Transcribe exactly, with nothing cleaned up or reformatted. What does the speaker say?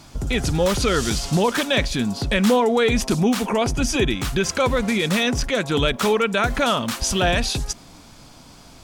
It's more service, more connections, and more ways to move across the city. Discover the enhanced schedule at coda dot com slash